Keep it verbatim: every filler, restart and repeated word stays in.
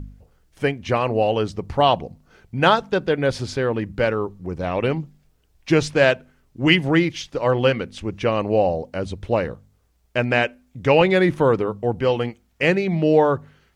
think John Wall is the problem. Not that they're necessarily better without him, just that we've reached our limits with John Wall as a player, and that going any further or building any more